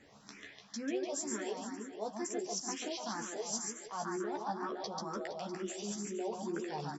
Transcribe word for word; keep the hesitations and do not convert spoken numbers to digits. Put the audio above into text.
During this time, workers with special passes are not allowed to work and receive no income.